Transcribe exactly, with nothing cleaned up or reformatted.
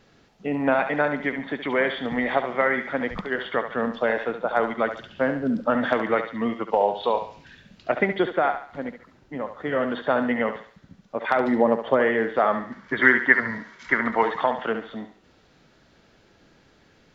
in uh, in any given situation, and we have a very kind of clear structure in place as to how we'd like to defend and, and how we'd like to move the ball. So I think just that kind of, you know, clear understanding of, of how we want to play is um, is really giving giving the boys confidence. And